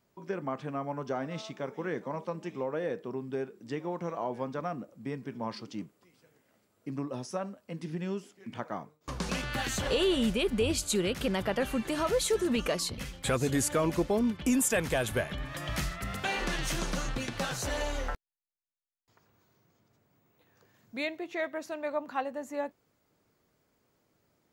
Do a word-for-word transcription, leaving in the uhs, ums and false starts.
মাঠে নামানো যায়নি স্বীকার করে গণতান্ত্রিক লড়াইয়ে তরুণদের জেগে ওঠার আহ্বান জানান বিএনপির মহাসচিব। Imrul Hasan, NTV news, Dhaka. এই ঈদে দেশ জুড়ে কেনাকাটার ফুর্তি হবে শুধু বিকাশে, সাথে discount coupon, instant cashback. BNP chairperson Begum Khaleda Zia